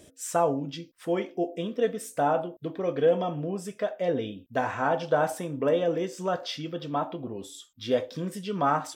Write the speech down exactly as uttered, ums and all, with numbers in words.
Saúde foi o entrevistado do programa Música é Lei, da Rádio da Assembleia Legislativa de Mato Grosso, dia quinze de março